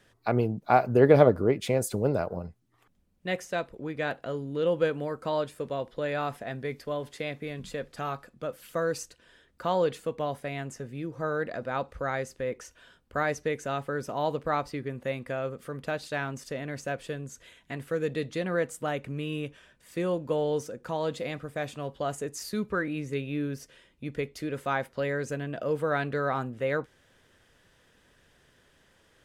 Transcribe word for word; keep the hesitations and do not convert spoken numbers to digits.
I mean, I, they're going to have a great chance to win that one. Next up, we got a little bit more college football playoff and Big twelve championship talk. But first, college football fans, have you heard about Prize Picks? Prize Picks offers all the props you can think of, from touchdowns to interceptions, and for the degenerates like me, field goals, college and professional. Plus, it's super easy to use. You pick two to five players and an over-under on their